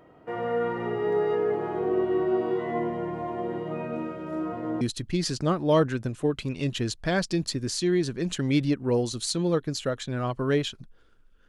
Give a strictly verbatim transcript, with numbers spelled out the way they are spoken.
To pieces not larger than fourteen inches passed into the series of intermediate rolls of similar construction and operation.